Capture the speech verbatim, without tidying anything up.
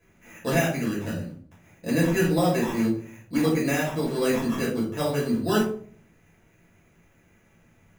We're happy to return. In this Just Love issue, we look at Nashville's relationship with television's worst